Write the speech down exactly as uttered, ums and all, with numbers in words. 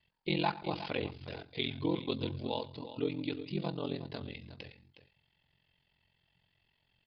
e l'acqua fredda e il gorgo del vuoto lo inghiottivano lentamente.